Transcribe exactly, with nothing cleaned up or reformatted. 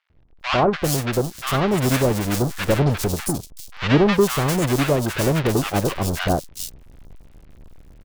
பால் பண்ணையிடம் சாண எரிவாயுவிலும் கவனம் செலுத்தி இரண்டு சாண எரிவாயு கலன்களை அவர் அமைத்தார்.